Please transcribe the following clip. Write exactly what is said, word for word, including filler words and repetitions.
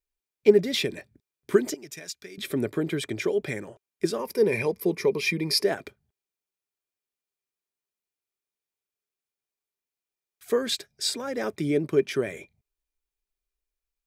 In addition, printing a test page from the printer's control panel is often a helpful troubleshooting step. First, slide out the input tray.